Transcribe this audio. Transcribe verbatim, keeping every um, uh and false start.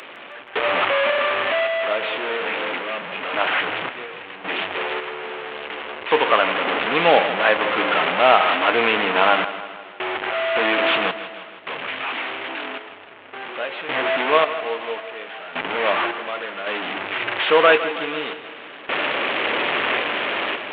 なく、外から見た時にも内部空間が丸見えにならないという機能だと思います。外周壁は構造計算には含まれない、将来的に